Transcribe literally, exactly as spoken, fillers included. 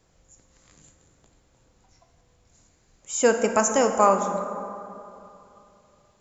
все ты поставил паузу